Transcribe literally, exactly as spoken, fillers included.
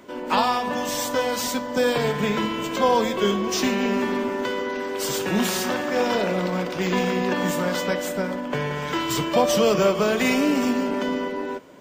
August e septembri trojtë në qimë, se spusë në kërë klirë, të zhvesh tekstën, zë poqë dhe vëli.